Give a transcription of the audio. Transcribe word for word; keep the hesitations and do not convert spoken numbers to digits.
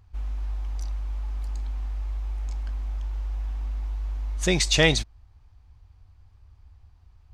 Things change